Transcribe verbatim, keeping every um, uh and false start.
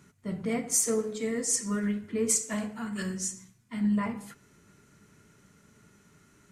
The dead soldiers were replaced by others, and life